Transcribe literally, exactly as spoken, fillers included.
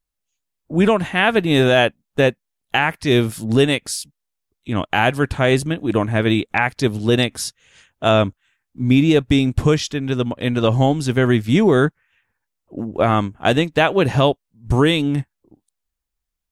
we don't have any of that that active Linux, you know, advertisement. We don't have any active Linux um, media being pushed into the into the homes of every viewer. Um, I think that would help bring